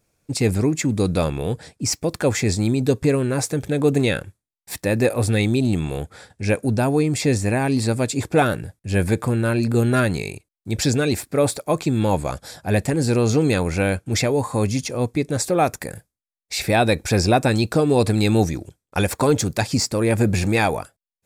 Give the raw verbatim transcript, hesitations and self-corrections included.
Wrócił do domu i spotkał się z nimi dopiero następnego dnia. Wtedy oznajmili mu, że udało im się zrealizować ich plan, że wykonali go na niej. Nie przyznali wprost, o kim mowa, ale ten zrozumiał, że musiało chodzić o piętnastolatkę. Świadek przez lata nikomu o tym nie mówił, ale w końcu ta historia wybrzmiała.